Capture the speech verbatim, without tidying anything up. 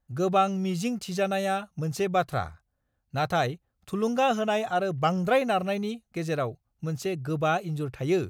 गोबां मिजिं थिजानाया मोनसे बाथ्रा, नाथाय थुलुंगा होनाय आरो बांद्राय नारनायनि गेजेराव मोनसे गोबा इन्जुर थायो।